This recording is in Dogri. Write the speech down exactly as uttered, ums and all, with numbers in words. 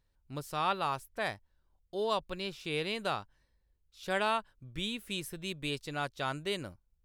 मसाल आस्तै, ओह् अपने शेयरें दा छड़ा बीह् फीसदी बेचना चांह्‌दे न।